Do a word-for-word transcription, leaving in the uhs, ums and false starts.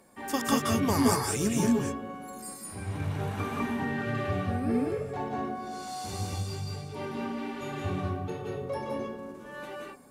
فقط معي مهم.